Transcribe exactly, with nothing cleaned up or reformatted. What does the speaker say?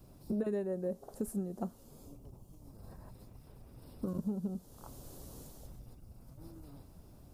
네네네네. 좋습니다.